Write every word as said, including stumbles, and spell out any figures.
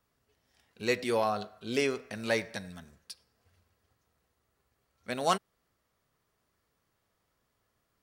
Let you all live enlightenment. When one